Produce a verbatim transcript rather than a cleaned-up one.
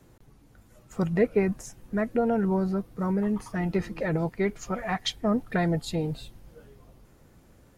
For decades, MacDonald was a prominent scientific advocate for action on climate change.